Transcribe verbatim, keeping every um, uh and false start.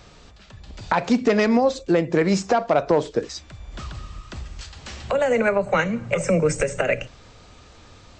Aquí tenemos la entrevista para todos ustedes. Hola de nuevo, Juan. Es un gusto estar aquí.